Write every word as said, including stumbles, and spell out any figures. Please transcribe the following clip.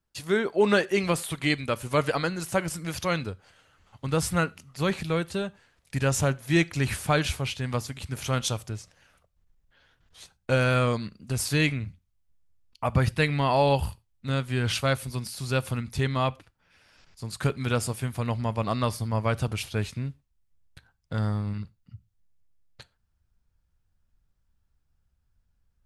Ich will, ohne irgendwas zu geben dafür, weil wir am Ende des Tages sind wir Freunde. Und das sind halt solche Leute, die das halt wirklich falsch verstehen, was wirklich eine Freundschaft ist. Ähm, deswegen. Aber ich denke mal auch, ne, wir schweifen sonst zu sehr von dem Thema ab. Sonst könnten wir das auf jeden Fall nochmal wann anders nochmal weiter besprechen. Ähm,